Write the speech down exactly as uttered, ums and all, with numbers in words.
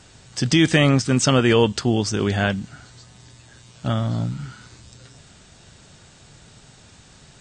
to do things than some of the old tools that we had. Um,